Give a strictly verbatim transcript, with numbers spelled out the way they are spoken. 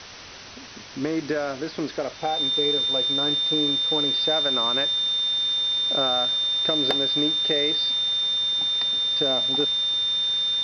Made uh, this one's got a patent date of like nineteen twenty-seven on it. Uh, comes in this neat case. It, uh, we'll just